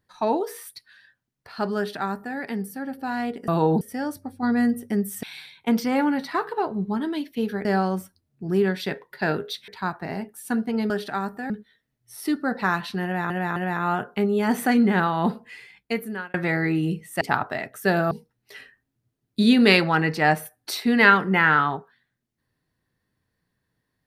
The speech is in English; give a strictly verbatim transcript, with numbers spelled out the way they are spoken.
host, published author, and certified sales performance. And, and today I want to talk about one of my favorite sales leadership coach topics, something I'm a published author, super passionate about, about, about. And yes, I know it's not a very set topic. So you may want to just tune out now.